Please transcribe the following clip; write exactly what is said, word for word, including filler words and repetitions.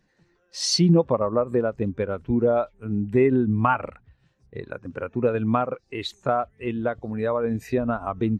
sino para hablar de la temperatura del mar. Eh, la temperatura del mar está en la Comunidad Valenciana a veintiocho